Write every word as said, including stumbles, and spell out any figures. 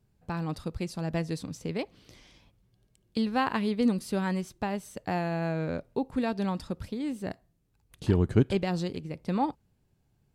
par l'entreprise sur la base de son C V. Il va arriver donc sur un espace euh, aux couleurs de l'entreprise. Qui recrute. Hébergé, exactement.